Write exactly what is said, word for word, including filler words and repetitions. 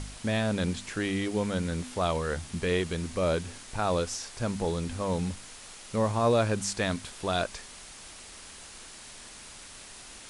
Man and tree, woman and flower, babe and bud, palace, temple and home, Norhala had stamped flat.